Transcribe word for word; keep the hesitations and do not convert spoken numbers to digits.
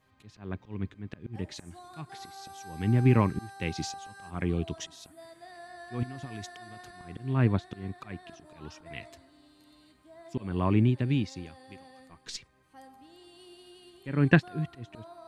kesällä kolmekymmentäyhdeksän kaksissa Suomen ja Viron yhteisissä sotaharjoituksissa, joihin osallistuivat maiden laivastojen kaikki sukellusveneet. Suomella oli niitä viisi ja Virolla kaksi. Kerroin tästä yhteistyöstä